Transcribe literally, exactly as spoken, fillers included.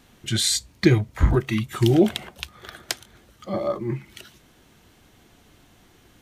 which is still pretty cool. Um,